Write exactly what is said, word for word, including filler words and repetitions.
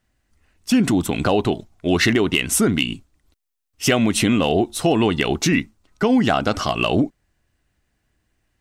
建筑总高度五十六点四米，项目群楼错落有致，高雅的塔楼。